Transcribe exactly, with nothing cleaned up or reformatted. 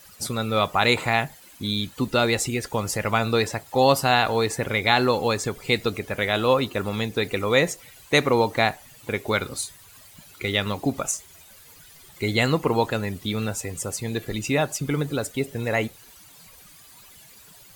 una nueva pareja y tú todavía sigues conservando esa cosa o ese regalo o ese objeto que te regaló y que al momento de que lo ves te provoca recuerdos que ya no ocupas, que ya no provocan en ti una sensación de felicidad, simplemente las quieres tener ahí.